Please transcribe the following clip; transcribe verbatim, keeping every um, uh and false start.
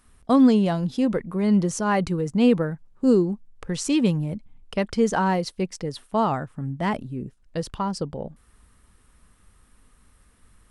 Only young Hubert grinned aside to his neighbor, who, perceiving it, kept his eyes fixed as far from that youth as possible.